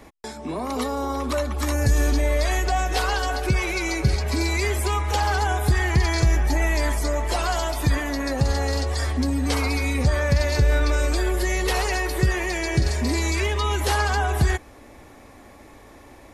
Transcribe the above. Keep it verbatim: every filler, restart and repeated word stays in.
मोहब्बत ने दगा की थी सो काफिर थे सो काफिर है मिली है मंजिले फिर भी मुसाफिर।